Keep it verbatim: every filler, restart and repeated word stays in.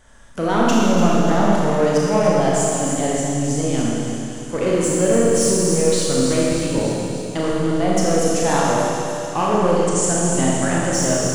The lounge room on the ground floor is more or less an Edison museum, for it is littered with souvenirs from great people and with mementos of travel, all related to some event or episode.